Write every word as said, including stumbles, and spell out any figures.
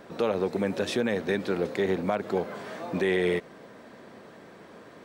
Todas las documentaciones dentro de lo que es el marco de